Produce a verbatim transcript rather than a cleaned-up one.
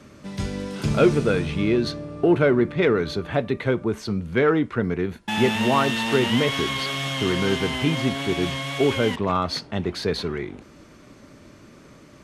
Over those years, auto repairers have had to cope with some very primitive yet widespread methods to remove adhesive-fitted auto glass and accessory.